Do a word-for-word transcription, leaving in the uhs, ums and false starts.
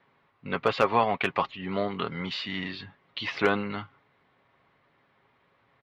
Ne pas savoir en quelle partie du monde Mrs Kethlen